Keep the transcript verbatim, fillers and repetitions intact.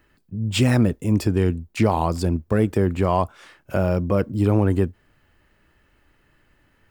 jam it into their jaws and break their jaw, uh, but you don't want to get